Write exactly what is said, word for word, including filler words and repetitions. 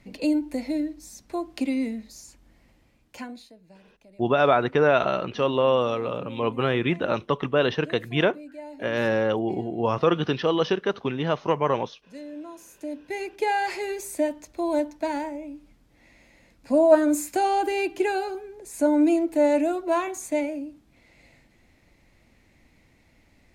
inte hus på grus. وبقى بعد كده ان شاء الله لما ربنا يريد انتقل بقى لشركه كبيره، آه وهتارجت ان شاء الله شركه تكون ليها فروع بره مصر. Du måste bygga huset på ett berg, på en stadig grund som inte rubbar sig.